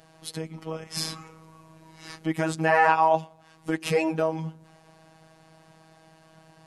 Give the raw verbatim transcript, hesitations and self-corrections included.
was taking place. Because now the kingdom